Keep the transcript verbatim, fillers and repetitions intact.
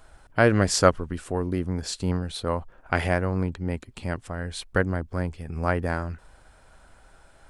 I had my supper before leaving the steamer, so I had only to make a campfire, spread my blanket, and lie down.